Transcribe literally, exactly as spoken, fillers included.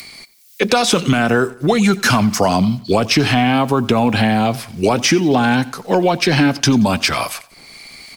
It doesn't matter where you come from, what you have or don't have, what you lack or what you have too much of.